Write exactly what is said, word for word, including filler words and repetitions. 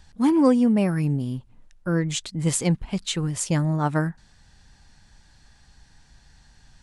"When will you marry me?" urged this impetuous young lover.